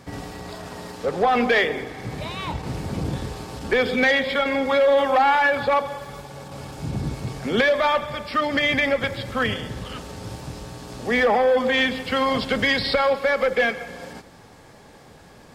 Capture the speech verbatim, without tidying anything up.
that one day this nation will rise up and live out the true meaning of its creed. We hold these truths to be self-evident